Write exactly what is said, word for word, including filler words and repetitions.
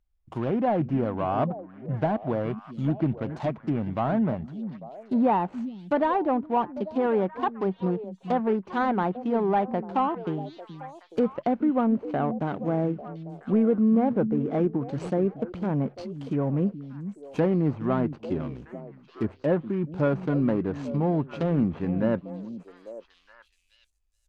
Great idea, Rob. That way, you can protect the environment. Yes, but I don't want to carry a cup with me every time I feel like a coffee. If everyone felt that way, we would never be able to save the planet, Kiyomi. Jane is right, Kiyomi. If every person made a small change in their